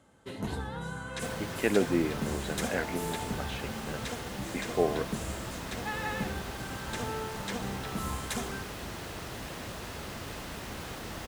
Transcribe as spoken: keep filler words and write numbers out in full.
Nickelodeon was an early movie machine before